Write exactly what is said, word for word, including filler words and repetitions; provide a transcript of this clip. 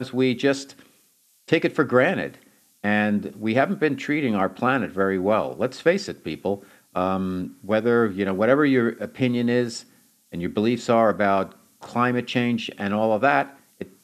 we just take it for granted, and we haven't been treating our planet very well. Let's face it, people. Um, whether, you know, whatever your opinion is and your beliefs are about climate change and all of that, it